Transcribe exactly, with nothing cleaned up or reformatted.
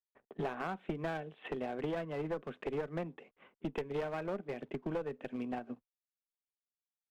La A final se le habría añadido posteriormente y tendría valor de artículo determinado.